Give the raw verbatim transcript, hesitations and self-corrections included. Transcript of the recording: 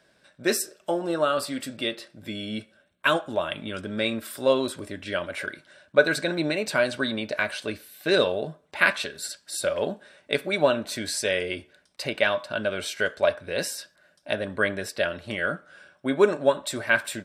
This only allows you to get the outline, you know, the main flows with your geometry. But there's going to be many times where you need to actually fill patches. So if we wanted to, say, take out another strip like this and then bring this down here, we wouldn't want to have to